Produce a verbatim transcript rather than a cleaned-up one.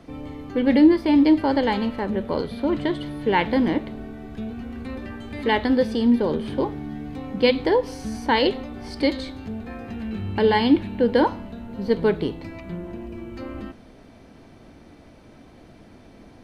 We'll be doing the same thing for the lining fabric also. Just flatten it, flatten the seams also, get the side stitch aligned to the zipper teeth.